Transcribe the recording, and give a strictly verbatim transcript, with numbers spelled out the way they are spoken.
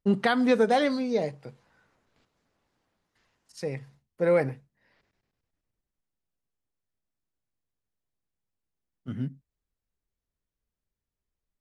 Un cambio total en mi vida esto. Sí, pero bueno. Ujú.